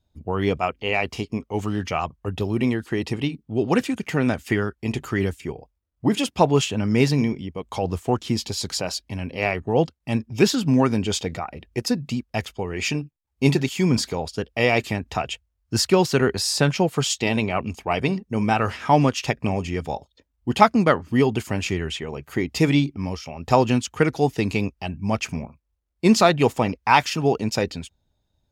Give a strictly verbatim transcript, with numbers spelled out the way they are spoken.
worry about A I taking over your job or diluting your creativity? Well, what if you could turn that fear into creative fuel? We've just published an amazing new ebook called The Four Keys to Success in an A I World, and this is more than just a guide. It's a deep exploration into the human skills that A I can't touch, the skills that are essential for standing out and thriving, no matter how much technology evolves. We're talking about real differentiators here, like creativity, emotional intelligence, critical thinking, and much more. Inside, you'll find actionable insights and